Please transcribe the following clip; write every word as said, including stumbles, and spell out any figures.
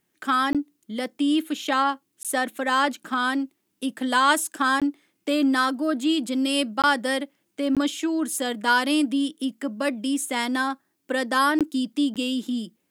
खान, लतीफ शाह, सरफराज खान, इखलास खान ते नागोजी जनेह् ब्हादर ते मश्हूर सरदारें दी इक बड्डी सैना प्रदान कीती गेई ही।